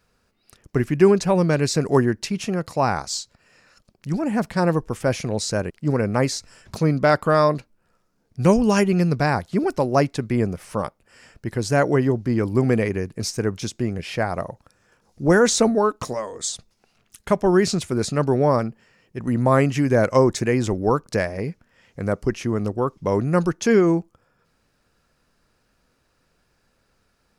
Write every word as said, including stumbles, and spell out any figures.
But if you're doing telemedicine or you're teaching a class, you want to have kind of a professional setting. You want a nice, clean background. No lighting in the back. You want the light to be in the front because that way you'll be illuminated instead of just being a shadow. Wear some work clothes. A couple reasons for this. Number one, it reminds you that, oh, today's a work day, and that puts you in the work mode. Number two,